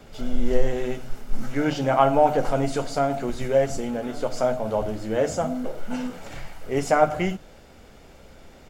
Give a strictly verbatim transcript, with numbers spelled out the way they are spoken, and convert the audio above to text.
qui est lieu généralement quatre années sur cinq aux U S et une année sur cinq en dehors des U S. Et c'est un prix